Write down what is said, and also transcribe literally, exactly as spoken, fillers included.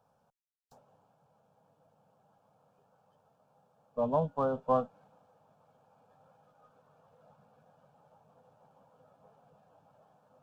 سلام فایرفاکس.